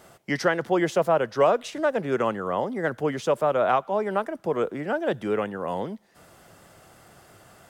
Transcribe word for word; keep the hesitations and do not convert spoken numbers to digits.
You're trying to pull yourself out of drugs. You're not going to do it on your own. You're going to pull yourself out of alcohol. You're not going to pull it, you're not going to do it on your own.